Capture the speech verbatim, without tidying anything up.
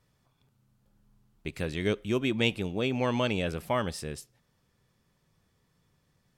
Because you're, you'll be making way more money as a pharmacist